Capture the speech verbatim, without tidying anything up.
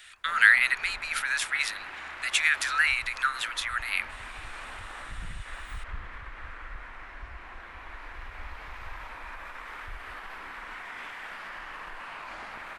Honor, and it may be for this reason that you have delayed acknowledgement to your name.